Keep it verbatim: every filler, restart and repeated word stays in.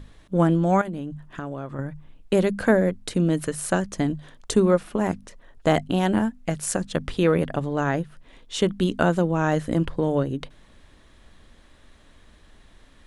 One morning, however, it occurred to Missus Sutton to reflect that Anna, at such a period of life, should be otherwise employed.